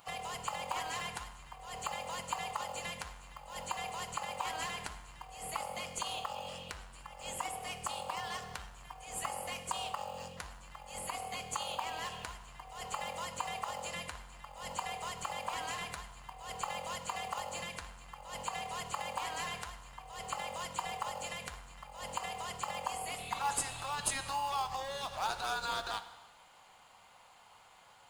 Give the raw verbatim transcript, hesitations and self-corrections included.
Continua, amor, a danada.